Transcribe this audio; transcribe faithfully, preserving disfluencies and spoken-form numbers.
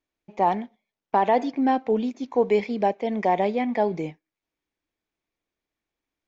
Horretan, paradigma politiko berri baten garaian gaude.